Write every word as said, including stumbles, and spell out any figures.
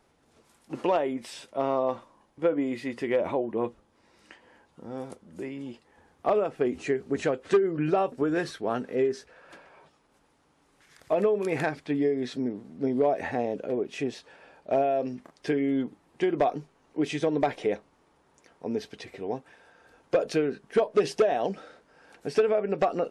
the blades are very easy to get hold of. Uh, the other feature which I do love with this one is I normally have to use my right hand, which is um, to do the button, which is on the back here on this particular one, but to drop this down, instead of having the button at